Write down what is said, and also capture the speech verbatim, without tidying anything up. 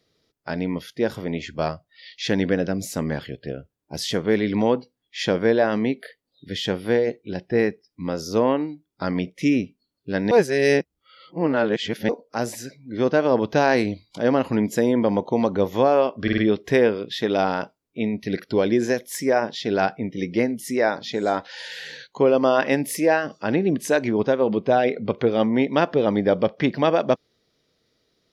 אני מבטיח ונשבע שאני בן אדם שמח יותר. אז שווה ללמוד, שווה להעמיק, ושווה לתת מזון אמיתי לנפש. זה עונה לשפע. אז גבירותיי ורבותיי, היום אנחנו נמצאים במקום הגבוה ביותר של האינטלקטואליזציה, של האינטליגנציה, של כל המאנציה. אני נמצא, גבירותיי ורבותיי, בפירמידה, מה הפירמידה? בפיק, מה ב...